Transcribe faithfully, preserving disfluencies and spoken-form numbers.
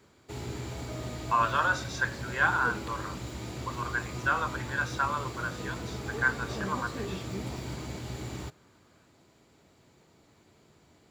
Aleshores s'exilià a Andorra, on organitzà la primera sala d'operacions a casa seva mateix.